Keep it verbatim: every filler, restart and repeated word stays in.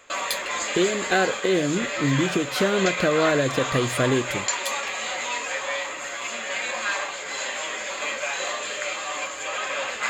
N R M ndicho chama tawala cha taifa letu.